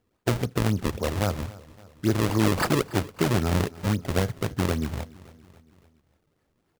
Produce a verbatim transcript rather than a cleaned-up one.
completamente cuadrado y reproducir el todo en una cubierta piramidal.